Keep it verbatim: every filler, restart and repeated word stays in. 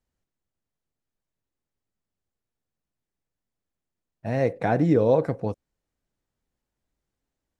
É, carioca, pô.